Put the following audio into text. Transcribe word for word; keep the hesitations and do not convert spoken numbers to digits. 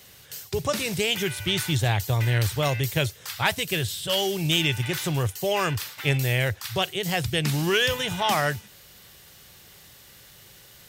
We'll put the Endangered Species Act on there as well, because I think it is so needed to get some reform in there, but it has been really hard